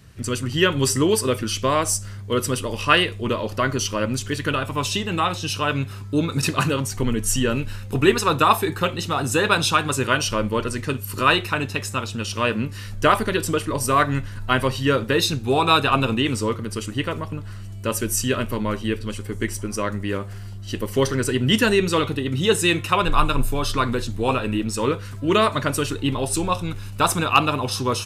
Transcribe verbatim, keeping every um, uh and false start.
Und zum Beispiel hier muss los oder viel Spaß oder zum Beispiel auch Hi oder auch Danke schreiben. Sprich, ihr könnt einfach verschiedene Nachrichten schreiben, um mit dem anderen zu kommunizieren. Problem ist aber dafür, ihr könnt nicht mal selber entscheiden, was ihr reinschreiben wollt. Also ihr könnt frei keine Textnachrichten mehr schreiben. Dafür könnt ihr zum Beispiel auch sagen, einfach hier, welchen Baller der andere nehmen soll. Können wir zum Beispiel hier gerade machen. Dass wir jetzt hier einfach mal hier, zum Beispiel für Big Spin sagen wir, hier vorschlagen, dass er eben Nita nehmen soll. Dann könnt ihr eben hier sehen, kann man dem anderen vorschlagen, welchen Baller er nehmen soll. Oder man kann zum Beispiel eben auch so machen, dass man dem anderen auch schon